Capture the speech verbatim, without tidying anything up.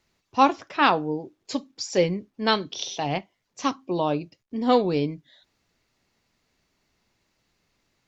Porth cawl, twpsyn, nantlle, tabloid, nhywyn